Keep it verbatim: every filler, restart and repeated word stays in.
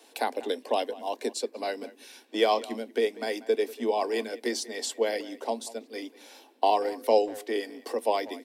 capital in private markets at the moment. The argument being made that if you are in a business where you constantly are involved in providing